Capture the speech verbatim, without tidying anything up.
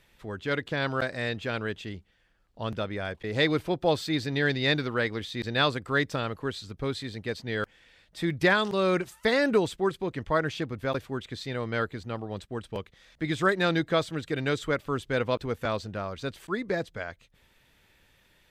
For Joe DeCamara and John Ritchie on W I P. Hey, with football season nearing the end of the regular season, now's a great time, of course, as the postseason gets near, to download FanDuel Sportsbook in partnership with Valley Forge Casino, America's number one sportsbook. Because right now, new customers get a no-sweat first bet of up to one thousand dollars. That's free bets back